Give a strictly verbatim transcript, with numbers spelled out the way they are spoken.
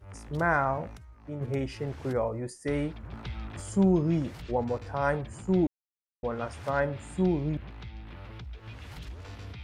smile in Haitian Creole, you say souris. One more time, souris. One last time, souris.